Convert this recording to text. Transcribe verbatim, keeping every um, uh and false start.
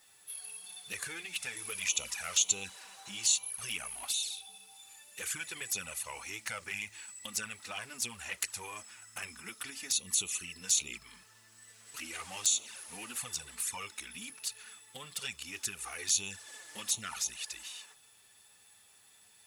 Der König, der über die Stadt herrschte, hieß Priamos. Er führte mit seiner Frau Hekabe und seinem kleinen Sohn Hektor ein glückliches und zufriedenes Leben. Priamos wurde von seinem Volk geliebt und regierte weise und nachsichtig.